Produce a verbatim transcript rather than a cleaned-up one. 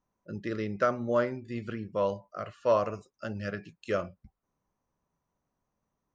yn dilyn damwain ddifrifol ar ffordd yng Ngheredigion.